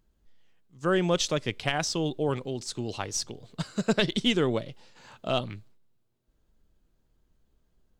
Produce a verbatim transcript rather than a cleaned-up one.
very much like a castle or an old school high school. Either way. Um,